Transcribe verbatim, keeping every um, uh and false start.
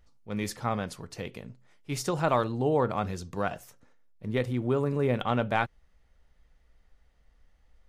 when these comments were taken. He still had our Lord on his breath, and yet he willingly and unabashedly